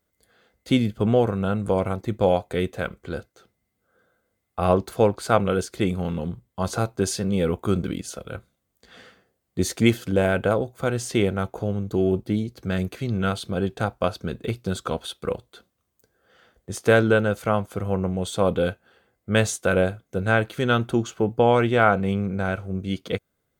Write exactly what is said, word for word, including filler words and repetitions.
Tidigt på morgonen var han tillbaka i templet. Allt folk samlades kring honom och han satte sig ner och undervisade. De skriftlärda och fariseerna kom då dit med en kvinna som hade tappats med äktenskapsbrott. De ställde henne framför honom och sade: Mästare, den här kvinnan togs på bar gärning när hon gick äktenskap.